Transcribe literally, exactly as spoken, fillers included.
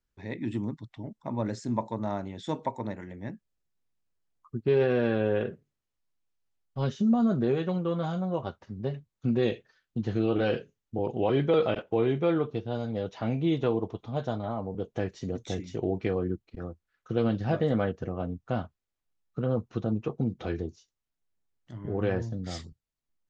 해? 요즘은 보통 한번 레슨 받거나 아니면 수업 받거나 이러려면. 그게 한 십만 원 내외 정도는 하는 것 같은데, 근데 이제 그거를 뭐 월별, 아, 월별로 계산하는 게 아니라 장기적으로 보통 하잖아. 뭐 몇 달치, 몇 그치. 달치, 오 개월, 육 개월. 그러면 이제 할인이 맞아. 많이 들어가니까, 그러면 부담이 조금 덜 되지. 오래 할 어, 생각은.